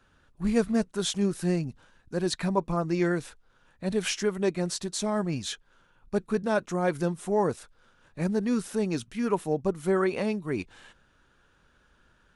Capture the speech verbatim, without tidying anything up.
We have met this new thing that has come upon the earth, and have striven against its armies, but could not drive them forth. And the new thing is beautiful, but very angry.